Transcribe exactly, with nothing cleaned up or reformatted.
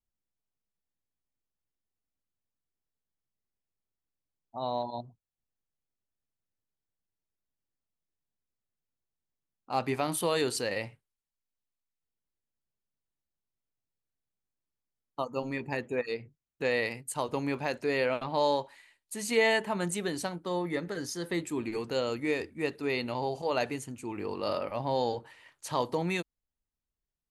哦啊，比方说有谁？草东没有派对，对，草东没有派对，然后这些他们基本上都原本是非主流的乐乐队，然后后来变成主流了，然后。